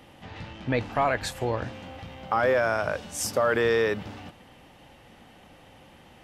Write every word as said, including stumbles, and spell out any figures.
make products for? I uh, started